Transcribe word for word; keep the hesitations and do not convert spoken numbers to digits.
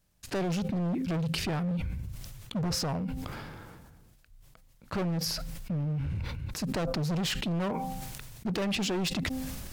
starożytnymi relikwiami, bo są. Koniec mm, cytatu z Ryszki. No, wydaje mi się, że jeśli